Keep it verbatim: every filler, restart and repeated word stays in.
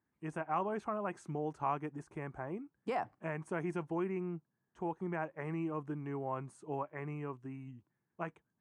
is that Albo's trying to like small target this campaign. Yeah. And so he's avoiding talking about any of the nuance or any of the like